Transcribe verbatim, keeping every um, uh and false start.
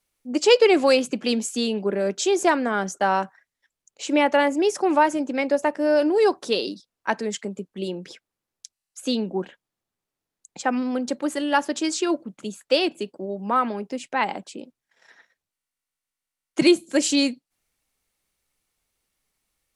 De ce ai tu nevoie să te plimbi singură? Ce înseamnă asta? Și mi-a transmis cumva sentimentul ăsta că nu e ok atunci când te plimbi singur. Și am început să-l asociez și eu cu tristețe, cu mamă, uite și pe aia ce tristă și